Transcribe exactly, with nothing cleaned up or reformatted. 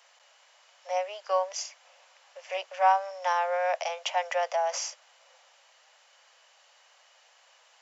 Mary Gomes, Vikram Nair, and Chandra Das.